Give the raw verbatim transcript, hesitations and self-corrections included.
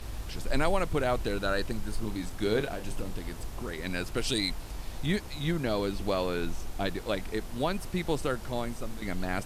And I want to put out there that I think this movie's good. I just don't think it's great. And especially, you you know as well as I do, like, if once people start calling something a masterpiece,